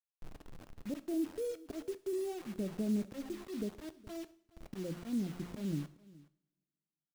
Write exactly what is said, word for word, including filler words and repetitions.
Ɖetugbui atsitsi nye dzɔdzɔmetɔtsitsi ɖeka pɛ le Ghana dukɔ me.